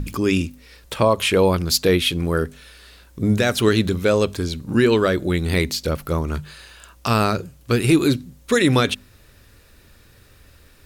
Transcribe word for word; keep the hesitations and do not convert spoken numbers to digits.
weekly talk show on the station where that's where he developed his real right-wing hate stuff going on. Uh, but he was pretty much